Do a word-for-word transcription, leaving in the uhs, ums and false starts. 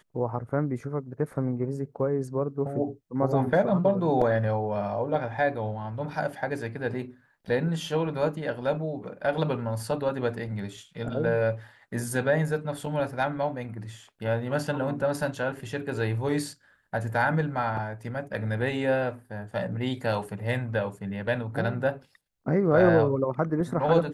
هو حرفيا بيشوفك بتفهم انجليزي كويس برضو في هو في معظم هو فعلا المصطلحات برضو، هو يعني هو اقول لك على حاجه، هو عندهم حق في حاجه زي كده. ليه؟ لان الشغل دلوقتي اغلبه، اغلب المنصات دلوقتي بقت انجليش. ايوه. ال- الزباين ذات نفسهم اللي هتتعامل معاهم انجليش. يعني مثلا لو انت مثلا شغال في شركه زي فويس، هتتعامل مع تيمات اجنبيه في, في امريكا او في الهند او في اليابان والكلام ده. ايوه ايوه، ولو حد بيشرح حاجه فلغه